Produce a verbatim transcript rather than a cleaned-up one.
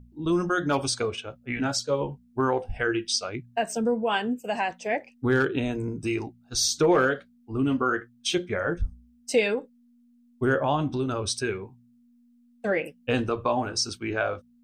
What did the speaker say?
Lunenburg, Nova Scotia, a UNESCO World Heritage Site. That's number one for the hat trick. We're in the historic Lunenburg Shipyard. Two. We're on Bluenose two. Three. And the bonus is we have